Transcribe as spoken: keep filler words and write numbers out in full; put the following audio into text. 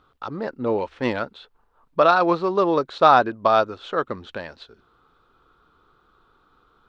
I meant no offense, but I was a little excited by the circumstances.